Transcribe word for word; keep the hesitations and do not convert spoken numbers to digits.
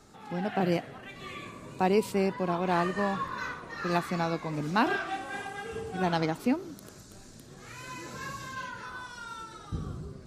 Bueno, pare- parece por ahora algo relacionado con el mar y la navegación.